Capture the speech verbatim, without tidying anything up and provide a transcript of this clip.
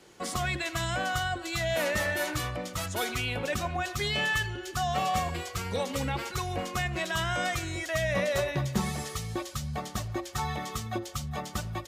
No soy de nadie, soy libre como el viento, como una pluma en el aire.